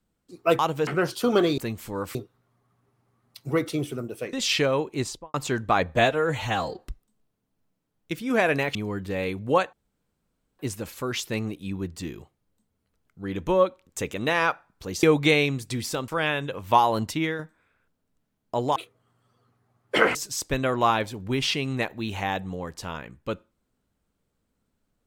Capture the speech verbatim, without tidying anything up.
like a lot of it, there's too many thing for great teams for them to face. This show is sponsored by BetterHelp. If you had an action your day, what is the first thing that you would do? Read a book, take a nap, play video games, do some friend, volunteer. A lot of us spend our lives wishing that we had more time, but